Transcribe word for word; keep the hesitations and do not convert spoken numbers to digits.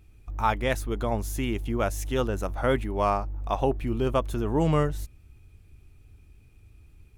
I guess we're gonna see if you as skilled as I've heard you are. I hope you live up to the rumors.